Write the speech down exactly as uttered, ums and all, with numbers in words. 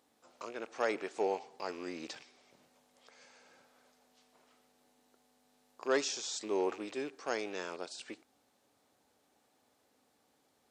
I'm going to pray before I read. Gracious Lord, we do pray now that as we